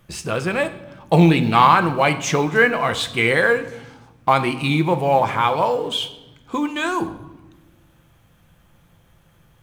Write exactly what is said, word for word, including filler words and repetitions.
Doesn't it? Only non-white children are scared on the eve of All Hallows? Who knew?